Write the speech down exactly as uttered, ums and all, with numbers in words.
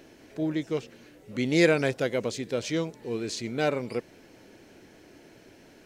públicos vinieran a esta capacitación o designaran